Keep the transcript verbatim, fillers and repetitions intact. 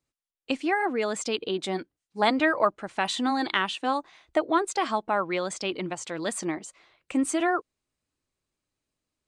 If you're a real estate agent, lender, or professional in Asheville that wants to help our real estate investor listeners, consider